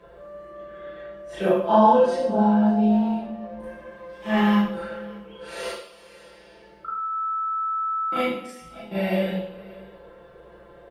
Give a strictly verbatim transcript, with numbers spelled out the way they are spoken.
through all the body, up, exhale.